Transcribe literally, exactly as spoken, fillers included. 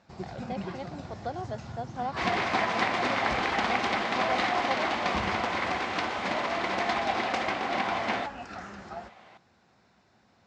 قُلت لك حاجاتي المفضلة، بس ده بصراحة